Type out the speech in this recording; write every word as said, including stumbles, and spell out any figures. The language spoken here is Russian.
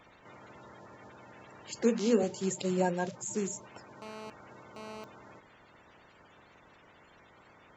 Что делать, если я нарцисс?